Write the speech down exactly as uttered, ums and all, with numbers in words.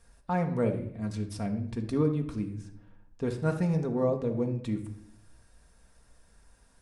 "I am ready," answered Simon, "to do what you please. There's nothing in the world I wouldn't do for you."